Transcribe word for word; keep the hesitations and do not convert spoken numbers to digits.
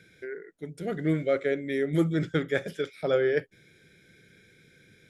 كنت مجنون بقى كأني مدمن بجد الحلويات.